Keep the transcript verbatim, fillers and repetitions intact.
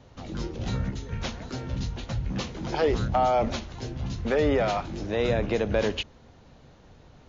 Hey, uh, they, uh... They, uh, get a better... Ch